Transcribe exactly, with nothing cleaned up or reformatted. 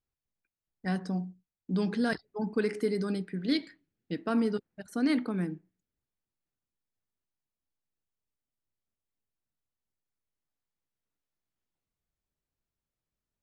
Et attends. Donc là, ils vont collecter les données publiques, mais pas mes données personnelles quand même.